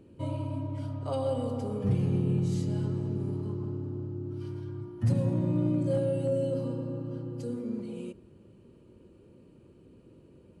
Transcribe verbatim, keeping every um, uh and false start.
और तुम शाम हो, तुम दर्द हो, तुम